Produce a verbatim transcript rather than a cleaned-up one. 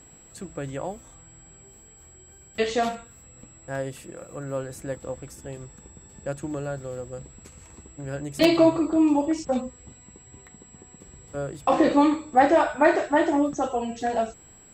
Zug bei dir auch? Ich ja. Ja, ich. Und lol, es laggt auch extrem. Ja, tut mir leid, Leute, aber. Wir halt nichts. Hey, guck, guck, guck, wo bist du? Äh, ich okay, komm, weiter, weiter, weiter Holz abbauen, schnell auf.